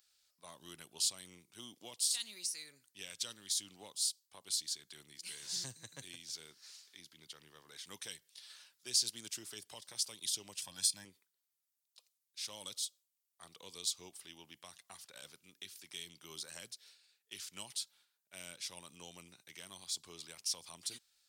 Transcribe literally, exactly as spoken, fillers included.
that ruin it. We'll sign who? What's January soon? Yeah, January soon. What's Papa Cisse doing these days? he's uh, he's been a January revelation. Okay, this has been the True Faith Podcast. Thank you so much for listening. Charlotte and others hopefully will be back after Everton if the game goes ahead. If not, uh, Charlotte Norman again, or supposedly at Southampton.